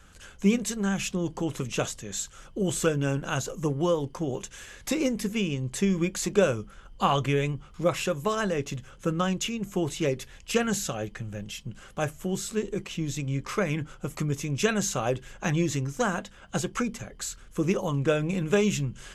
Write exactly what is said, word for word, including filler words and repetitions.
The International Court of Justice, also known as the World Court, to intervene two weeks ago, arguing Russia violated the nineteen forty-eight Genocide Convention by falsely accusing Ukraine of committing genocide and using that as a pretext for the ongoing invasion.